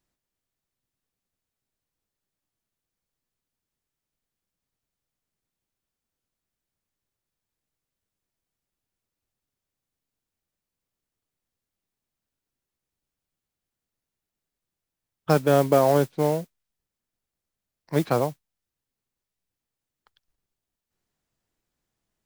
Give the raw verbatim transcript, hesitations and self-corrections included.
Très bien, bah honnêtement, oui, pardon.